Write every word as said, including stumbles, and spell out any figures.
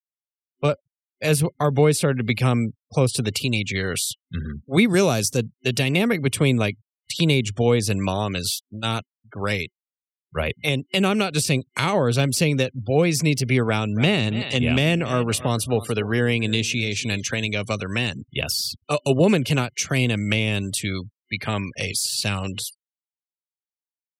But as our boys started to become close to the teenage years, mm-hmm. we realized that the dynamic between like teenage boys and mom is not great. Right. And and I'm not just saying ours. I'm saying that boys need to be around men, and yeah. men are responsible for the rearing, initiation, and training of other men. Yes. A, a woman cannot train a man to become a sound